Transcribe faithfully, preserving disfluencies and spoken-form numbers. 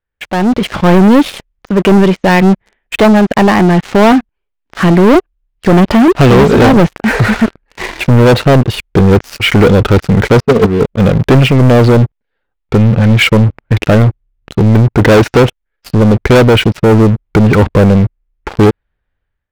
Spannend, ich freue mich. Zu Beginn würde ich sagen, stellen wir uns alle einmal vor. Hallo, Jonathan. Hallo, ja. Ich bin Jonathan, ich bin jetzt Schüler in der dreizehnten Klasse, also in einem dänischen Gymnasium. Bin eigentlich schon recht lange so MINT begeistert. Zusammen mit Peter beispielsweise bin ich auch bei einem Projekt